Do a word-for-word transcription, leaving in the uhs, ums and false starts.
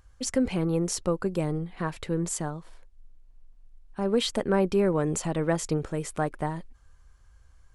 His companion spoke again, half to himself. I wish that my dear ones had a resting place like that.